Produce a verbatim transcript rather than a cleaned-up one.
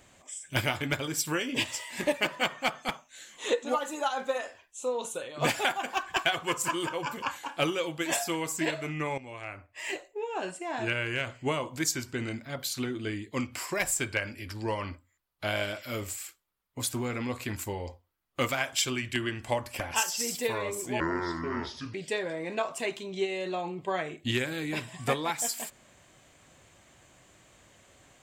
And I'm Ellis Reed. Did what? I do that a bit saucy? Or? That was a little bit, a little bit saucier than normal, Han. It was, yeah. Yeah, yeah. Well, this has been an absolutely unprecedented run uh, of, what's the word I'm looking for? Of actually doing podcasts. Actually doing us, what yeah. we're supposed to be doing and not taking year-long breaks. Yeah, yeah. The last...